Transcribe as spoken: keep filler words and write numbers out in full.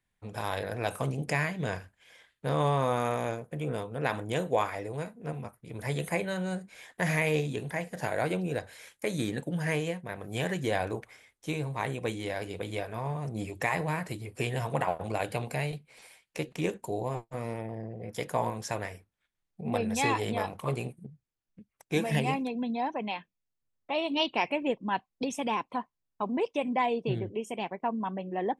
Đồng thời á là có những cái mà nó, nói chung là, nó làm mình nhớ hoài luôn á, nó mặc dù mình thấy vẫn thấy nó nó nó hay, vẫn thấy cái thời đó giống như là cái gì nó cũng hay á, mà mình nhớ tới giờ luôn. Chứ hông phải như bây giờ, vì bây giờ nó nhiều cái quá thì nhiều khi nó hổng có đọng lại trong cái cái ký ức của, ơ, trẻ con sau này. Mình Mình hồi xưa nha, vậy nhờ mà có những ký ức mình hay á. á, nhưng mình nhớ vậy nè, cái ngay cả cái việc mà đi xe đạp thôi, không biết trên đây thì được Ừm. đi xe đạp hay không, mà mình là lớp